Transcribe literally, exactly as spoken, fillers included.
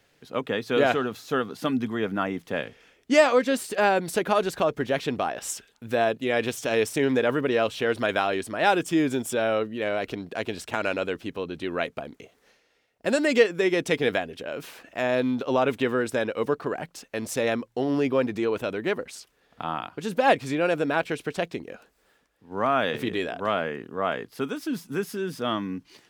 Okay, so yeah. sort of sort of some degree of naivete. Yeah, or just um, psychologists call it projection bias. That, you know, I just I assume that everybody else shares my values and my attitudes, and so, you know, I can I can just count on other people to do right by me. And then they get they get taken advantage of, and a lot of givers then overcorrect and say, I'm only going to deal with other givers. Ah. Which is bad because you don't have the matchers protecting you. Right. If you do that. Right, right. So this is this is um